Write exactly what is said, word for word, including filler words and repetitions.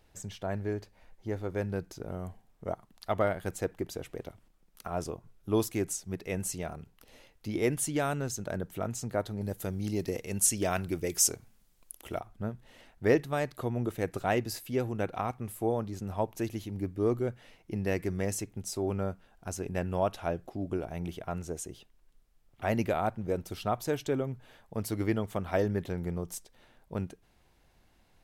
Das ist ein Steinwild hier verwendet. Äh, ja, aber Rezept gibt es ja später. Also, los geht's mit Enzian. Die Enziane sind eine Pflanzengattung in der Familie der Enzian-Gewächse. Klar, ne? Weltweit kommen ungefähr dreihundert bis vierhundert Arten vor und die sind hauptsächlich im Gebirge in der gemäßigten Zone, also in der Nordhalbkugel eigentlich ansässig. Einige Arten werden zur Schnapsherstellung und zur Gewinnung von Heilmitteln genutzt. Und